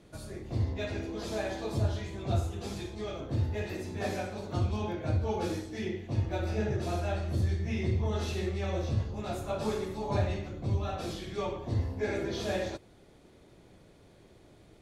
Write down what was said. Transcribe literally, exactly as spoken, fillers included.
Я предвкушаю, что вся жизнь у нас не будет медом. Я для тебя готов намного, готова ли ты? Конфеты, подарки, цветы и прочая мелочь. У нас с тобой не фаворит, мы ладно живем. Ты разрешаешь